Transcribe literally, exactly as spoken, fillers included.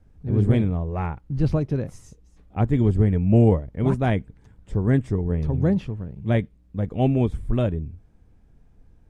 It, it was, was raining a lot. Just like today. I think it was raining more. It what? was like torrential rain. Torrential rain. Like like almost flooding.